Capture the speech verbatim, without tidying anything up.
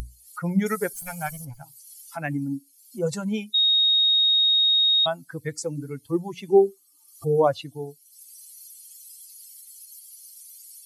긍휼을 베푸는 날입니다. 하나님은 여전히 그 백성들을 돌보시고 보호하시고